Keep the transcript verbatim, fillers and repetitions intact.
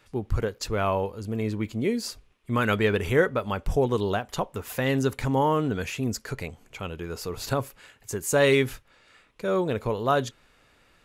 We'll put it to our as many as we can use. You might not be able to hear it, but my poor little laptop, the fans have come on, the machine's cooking, trying to do this sort of stuff. It's at save. Go, I'm gonna call it large.